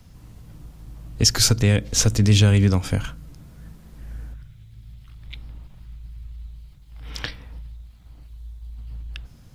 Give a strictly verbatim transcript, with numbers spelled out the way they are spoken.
Est-ce que ça t'est, ça t'est déjà arrivé d'en faire ?